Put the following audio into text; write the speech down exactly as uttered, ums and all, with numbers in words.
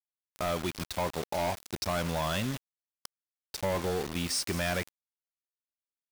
Uh, we can toggle off the timeline, toggle the schematic